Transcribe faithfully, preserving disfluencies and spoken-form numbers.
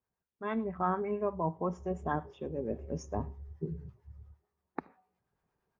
من میخواهم این را با پست ثبت شده بفرستم.